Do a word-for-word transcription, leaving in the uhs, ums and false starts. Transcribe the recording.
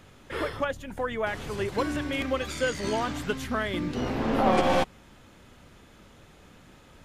Quick question for you, actually. What does it mean when it says launch the train? Uh